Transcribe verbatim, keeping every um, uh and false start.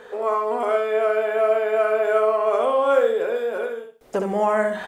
The more